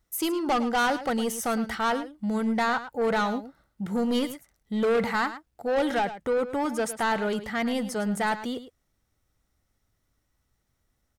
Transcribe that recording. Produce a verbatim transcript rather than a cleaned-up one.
सिम्बङ्गाल पनि सन्थाल, मुन्डा, ओराव, भूमिज, लोढा, कोल र टोटो जस्ता रैथाने जनजाति